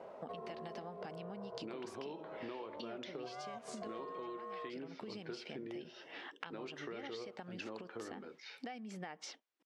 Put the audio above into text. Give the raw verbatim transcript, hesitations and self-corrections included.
internetową pani Moniki Górskiej. I oczywiście do podróżowania w kierunku Ziemi Świętej. A może wybierasz się tam już wkrótce? Daj mi znać.